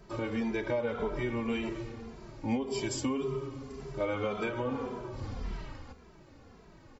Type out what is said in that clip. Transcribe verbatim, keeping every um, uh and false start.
pe vindecarea copilului mut și surd, care avea demon,